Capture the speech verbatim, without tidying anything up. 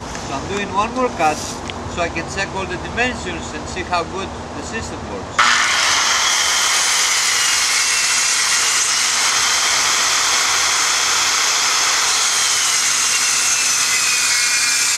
So I'm doing one more cut so I can check all the dimensions and see how good the system works.